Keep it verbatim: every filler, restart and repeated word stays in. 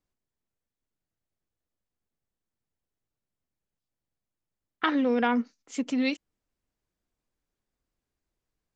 Allora, se ti dovessi...